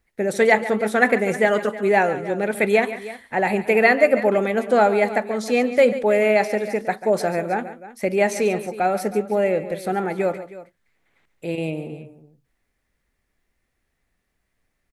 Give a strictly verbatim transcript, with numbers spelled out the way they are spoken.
Pero eso ya son personas que necesitan otros cuidados. Yo me refería a la gente grande que por lo menos todavía está consciente y puede hacer ciertas cosas, ¿verdad? Sería así, enfocado a ese tipo de persona mayor. Eh,